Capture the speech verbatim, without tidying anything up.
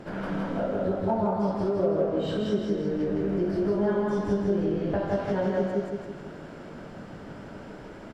de prendre un petit peu euh, des choses, d'explorer un petit peu les parties.